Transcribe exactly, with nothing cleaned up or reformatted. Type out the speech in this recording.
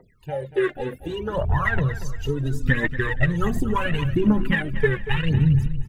character a female artist drew this character, and he also wanted a female character adding